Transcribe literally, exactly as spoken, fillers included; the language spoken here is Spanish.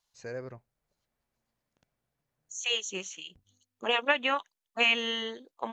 cerebro. Sí, sí, sí. Por ejemplo, yo, el, como